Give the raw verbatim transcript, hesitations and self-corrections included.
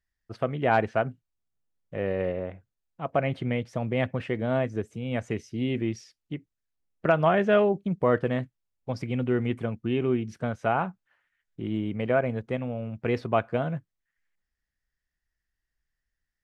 dos familiares, sabe? É, aparentemente são bem aconchegantes, assim, acessíveis. E para nós é o que importa, né? Conseguindo dormir tranquilo e descansar. E melhor ainda, tendo um preço bacana.